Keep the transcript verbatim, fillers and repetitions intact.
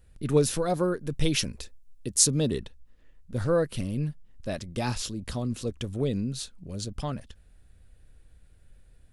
It was forever the patient. It submitted. The hurricane, that ghastly conflict of winds, was upon it.